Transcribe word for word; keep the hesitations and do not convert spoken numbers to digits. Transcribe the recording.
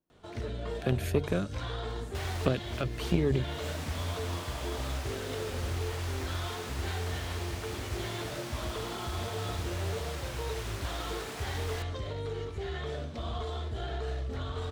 Benfica, but appeared